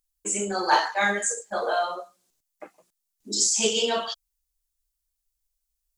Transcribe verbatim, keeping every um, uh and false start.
using the left arm as a pillow. I'm just taking a